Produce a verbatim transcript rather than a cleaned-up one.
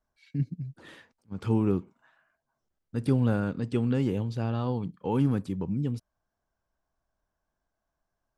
Mà thu được, nói chung là nói chung nếu vậy không sao đâu. Ủa nhưng mà chị bẩm trong